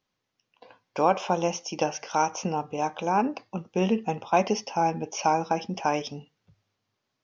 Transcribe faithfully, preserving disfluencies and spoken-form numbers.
Dort verlässt sie das Gratzener Bergland und bildet ein breites Tal mit zahlreichen Teichen.